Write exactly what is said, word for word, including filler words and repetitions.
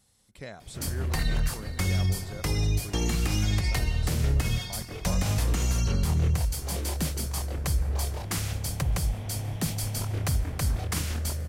Cap severely hampering the Cowboys' efforts to produce Micah Parsons.